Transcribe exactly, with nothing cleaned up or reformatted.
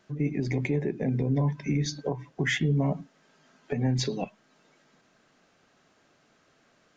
The municipality is located in the northeast of Oshima Peninsula.